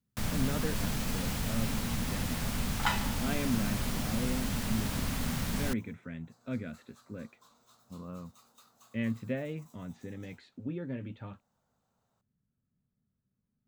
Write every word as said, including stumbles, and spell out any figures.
Another aspect of Denver. I am Ryan and very good friend, Augustus Glick. Hello. And today on Cinemix, we are going to be talking